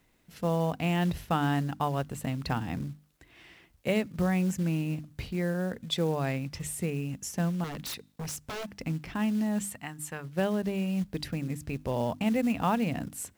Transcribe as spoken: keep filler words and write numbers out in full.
full and fun all at the same time. It brings me pure joy to see so much respect and kindness and civility between these people and in the audience.